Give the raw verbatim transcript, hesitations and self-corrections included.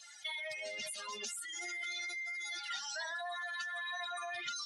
从此开门。